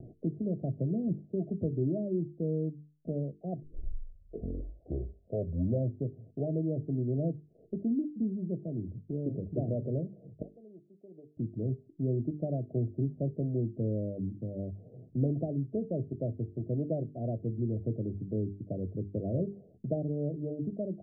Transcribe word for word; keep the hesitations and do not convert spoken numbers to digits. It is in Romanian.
Pe cine s-a femeie și se ocupă de ea, este fabuloasă, oamenii sunt minunați. Deci un mic business de familie. Uite, da. Fratele, fratele instructor de fitness, e un tip care a construit foarte multă uh, mentalitate, aș putea să spun, că nu doar arată bine fetele și băieții care trec pe la el, dar uh, e un tip care